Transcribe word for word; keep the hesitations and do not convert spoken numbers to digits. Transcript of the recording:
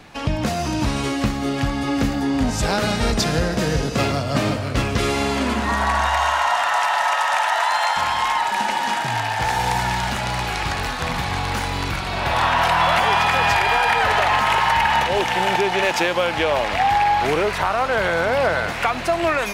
사랑의 제발. 오, 김세진의 재발견. 노래 잘하네. 깜짝 놀랐네.